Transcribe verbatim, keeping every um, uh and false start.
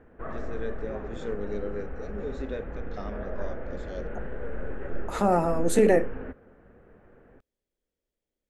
जैसे रहते हैं ऑफिसर वगैरह रहते हैं, उसी टाइप का काम रहता है आपका शायद। हाँ हाँ उसी टाइप।